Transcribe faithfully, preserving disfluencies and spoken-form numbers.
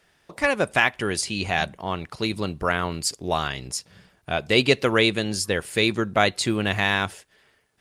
What kind of a factor has he had on Cleveland Browns lines? Uh, they get the Ravens. They're favored by two and a half.